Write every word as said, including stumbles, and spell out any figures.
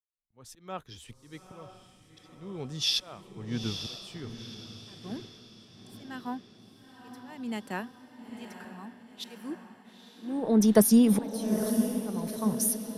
Moi, c'est Marc, je suis québécois. Chez nous, on dit char au lieu de voiture. Ah bon? C'est marrant. Et toi, Aminata, vous dites comment chez vous? Nous, on dit aussi voiture, comme en France.